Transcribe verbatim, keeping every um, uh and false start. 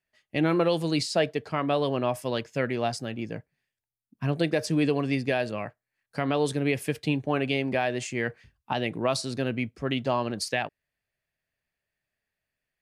And I'm not overly psyched that Carmelo went off for like thirty last night either. I don't think that's who either one of these guys are. Carmelo's going to be a fifteen-point-a-game guy this year. I think Russ is going to be pretty dominant stat.